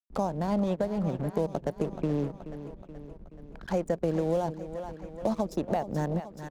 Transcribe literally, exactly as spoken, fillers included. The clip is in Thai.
ก่อนหน้านี้ก็ยังเห็นเป็นตัวปกติดีใครจะไปรู้ล่ะว่าเขาคิดแบบนั้น